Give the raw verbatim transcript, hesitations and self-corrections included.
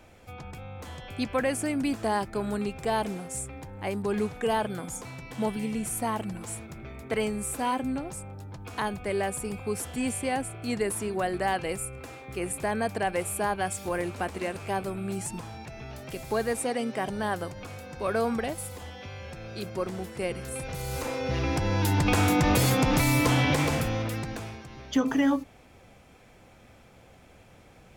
Y por eso invita a comunicarnos, a involucrarnos, movilizarnos, trenzarnos ante las injusticias y desigualdades que están atravesadas por el patriarcado mismo, que puede ser encarnado por hombres y por mujeres. Yo creo